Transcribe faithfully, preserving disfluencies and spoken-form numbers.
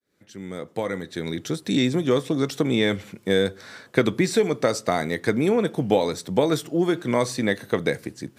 Poremećajem ličnosti je između ostalog zato što mi je, kad opisujemo ta stanja, kad mi imamo neku bolest, bolest uvek nosi nekakav deficit.